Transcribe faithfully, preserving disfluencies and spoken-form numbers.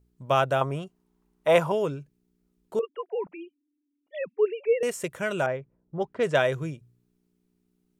बादामी, ऐहोल, कुर्तुकोटी ऐं पुलिगेरे सिखण लाइ मुख्य जाइ हुई।